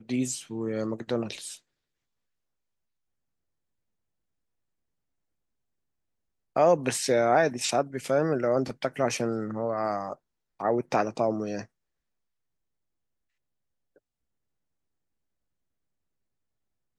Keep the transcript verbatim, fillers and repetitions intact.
ديز وماكدونالدز. اه بس عادي ساعات بيفهم لو انت بتاكله عشان هو اتعودت على طعمه يعني.